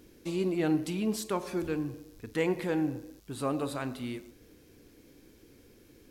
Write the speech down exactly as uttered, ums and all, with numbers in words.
die ihn ihren Dienst erfüllen. Wir denken besonders an die